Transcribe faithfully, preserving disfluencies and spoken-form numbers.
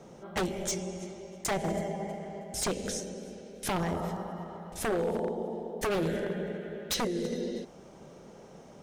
eight, seven, six, five, four, three, two,